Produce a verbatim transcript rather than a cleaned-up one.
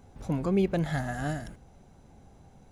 ผมก็มีปัญหา